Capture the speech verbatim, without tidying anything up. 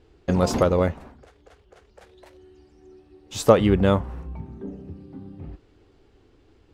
Enlist, by the way. Just thought you would know.